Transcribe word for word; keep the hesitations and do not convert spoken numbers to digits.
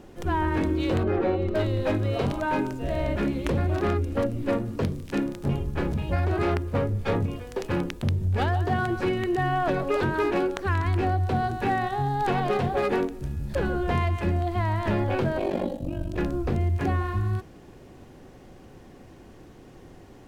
Find you doing rock steady. Well, don't you know I'm the kind of a girl who likes to have a groovy time.